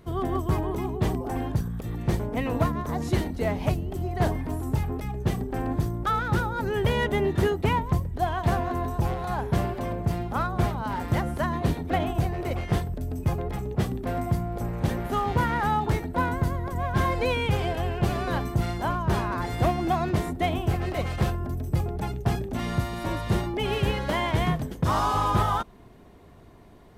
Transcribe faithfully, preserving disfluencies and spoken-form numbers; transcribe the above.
And why should you hate us? All living together. Ah, that's how you planned it. So why are we fighting? Ah, I don't understand it. Seems to me that all